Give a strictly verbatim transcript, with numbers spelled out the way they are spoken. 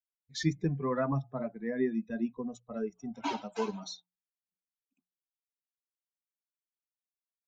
Existen programas para crear y editar iconos para distintas plataformas.